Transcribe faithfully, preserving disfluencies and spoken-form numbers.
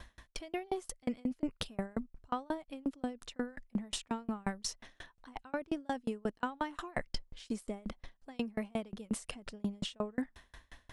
Tenderness and infant care, Paula enveloped her in her strong arms. "I already love you with all my heart," she said, laying her head against Catalina's shoulder.